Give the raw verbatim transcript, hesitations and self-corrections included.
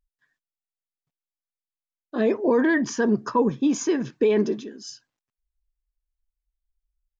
I ordered some cohesive bandages.